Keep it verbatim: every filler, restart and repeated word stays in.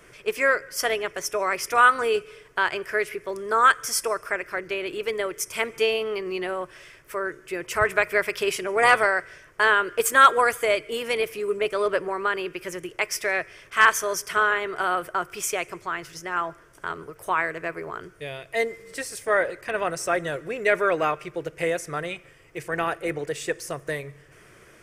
If you're setting up a store, I strongly uh, encourage people not to store credit card data, even though it's tempting and, you know, for you know, chargeback verification or whatever. Um, it's not worth it, even if you would make a little bit more money, because of the extra hassles, time of, of P C I compliance, which is now um, required of everyone. Yeah, and just as far, kind of on a side note, we never allow people to pay us money if we're not able to ship something